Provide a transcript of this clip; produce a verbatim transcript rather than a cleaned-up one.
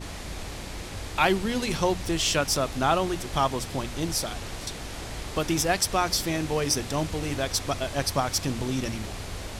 I really hope this shuts up not only to Pablo's Point insiders, but these Xbox fanboys that don't believe Xbox can bleed anymore.